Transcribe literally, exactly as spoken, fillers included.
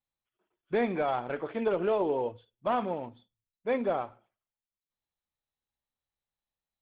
Venga, recogiendo los globos. ¡Vamos! ¡Venga!